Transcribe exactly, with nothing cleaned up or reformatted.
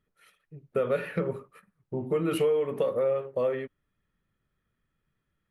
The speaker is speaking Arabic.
تمام. وكل شويه يقول له ط- آه، طيب.